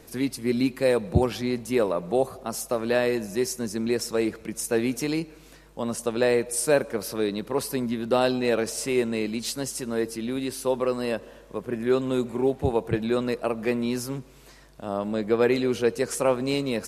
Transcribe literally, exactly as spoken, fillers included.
Ведь великое Божье дело. Бог оставляет здесь на земле своих представителей. Он оставляет церковь свою, не просто индивидуальные рассеянные личности, но эти люди, собранные в определенную группу, в определенный организм. Мы говорили уже о тех сравнениях